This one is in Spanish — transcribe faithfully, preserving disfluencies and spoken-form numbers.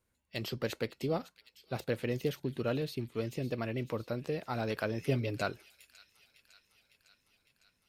En su perspectiva, las preferencias culturales influencian de manera importante a la decadencia ambiental.